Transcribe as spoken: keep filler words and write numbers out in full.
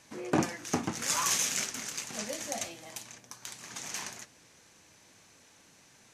Wat is er een?